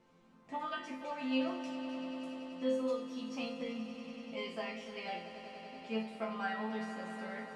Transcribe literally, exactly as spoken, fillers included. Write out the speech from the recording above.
Tamagotchi for you. This little keychain thing is actually a gift from my older sister.